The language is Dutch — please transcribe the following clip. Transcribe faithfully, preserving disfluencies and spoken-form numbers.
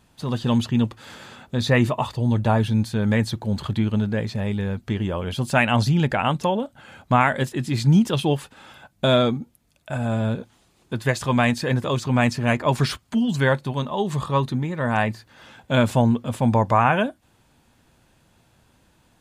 Stel dat je dan misschien op zevenhonderdduizend, achthonderdduizend mensen komt gedurende deze hele periode. Dus dat zijn aanzienlijke aantallen. Maar het, het is niet alsof uh, uh, het West-Romeinse en het Oost-Romeinse Rijk overspoeld werd door een overgrote meerderheid uh, van, uh, van barbaren.